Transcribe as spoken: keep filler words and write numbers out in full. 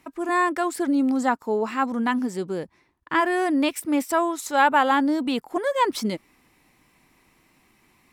गथ'साफोरा गावसोरनि मुजाखौ हाब्रु नांहोजोबो आरो नेक्स्ट मेचआव सुआबालानो बेखौनो गानफिनो!